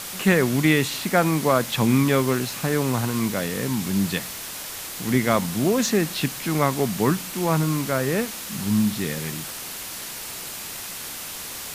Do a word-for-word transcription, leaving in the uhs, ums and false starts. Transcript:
어떻게 우리의 시간과 정력을 사용하는가의 문제, 우리가 무엇에 집중하고 몰두하는가의 문제를